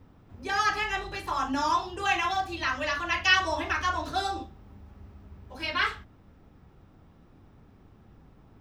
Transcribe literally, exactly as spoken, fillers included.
ยอดถ้างั้นมึงไปสอนน้องมึงด้วยนะว่าทีหลังเวลาเขานัดเก้าโมงให้มาเก้าโมงครึ่งโอเคปะ